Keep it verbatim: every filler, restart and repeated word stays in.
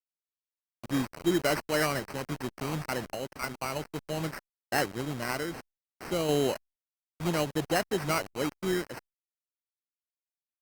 the really best player on a championship team had an all-time finals performance, that really matters. So, you know, the depth is not great here.